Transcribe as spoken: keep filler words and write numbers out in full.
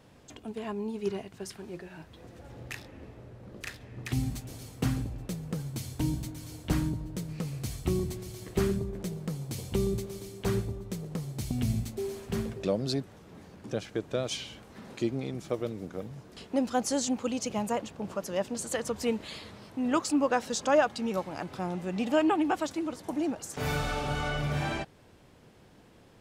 Und wir haben nie wieder etwas von ihr gehört. Glauben Sie, dass wir das gegen ihn verwenden können? Einem französischen Politiker einen Seitensprung vorzuwerfen, das ist, als ob Sie einen Luxemburger für Steueroptimierung anprangern würden. Die würden noch nicht mal verstehen, wo das Problem ist.